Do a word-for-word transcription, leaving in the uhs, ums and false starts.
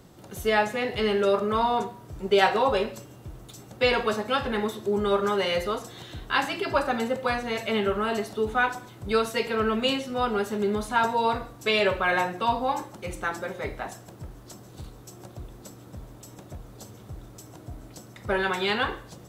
se hacen en el horno de adobe, pero pues aquí no tenemos un horno de esos, así que pues también se puede hacer en el horno de la estufa. Yo sé que no es lo mismo, no es el mismo sabor, pero para el antojo están perfectas. Para la mañana